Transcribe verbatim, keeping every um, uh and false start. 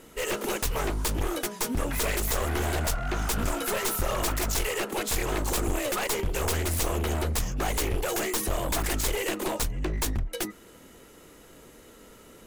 Ele pode, mano, mano, não vem sonhando, não vem só, que tire depois de um coroe, vai lindo em sonho, vai lindo em sonho, que tire depois.